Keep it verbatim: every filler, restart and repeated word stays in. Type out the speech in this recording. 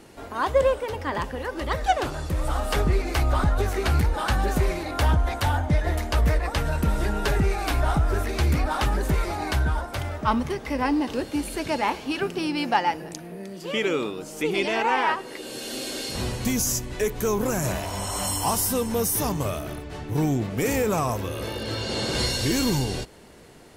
ආදරය කරන කලාකරුවෝ ගොඩක් වෙනවා. අමතක කරන්නේ නැතුව තිස් එක රෑ හිරු ටීවී බලන්න. හිරු සිහින රෑ. තිස් එක රෑ අසම සම රූ මේලාව හිරු